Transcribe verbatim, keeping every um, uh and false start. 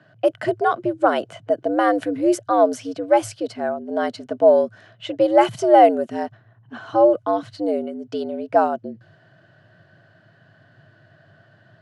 It could not be right that the man from whose arms he'd rescued her on the night of the ball should be left alone with her a whole afternoon in the Deanery garden.